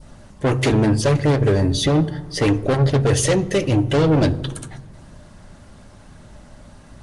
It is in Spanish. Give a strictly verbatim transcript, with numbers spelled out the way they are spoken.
porque el mensaje de prevención se encuentre presente en todo momento.